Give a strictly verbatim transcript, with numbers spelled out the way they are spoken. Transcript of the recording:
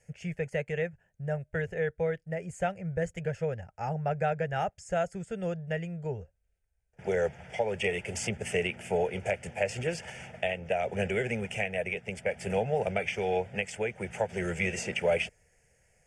Chief Executive ng Perth Airport na isang investigasyon ang magaganap sa susunod na linggo. We're apologetic and sympathetic for impacted passengers, and uh, we're going to do everything we can now to get things back to normal and make sure next week we properly review the situation.